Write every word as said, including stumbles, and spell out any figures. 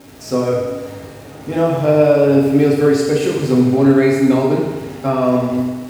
So, you know, uh, for me it was very special because I'm born and raised in Melbourne. Um,